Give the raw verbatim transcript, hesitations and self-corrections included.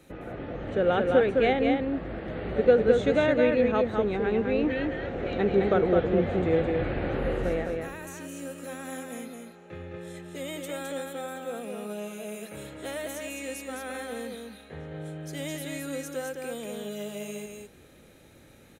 gelato again, because the sugar really helps when you're hungry, and we've got walking to do. So yeah.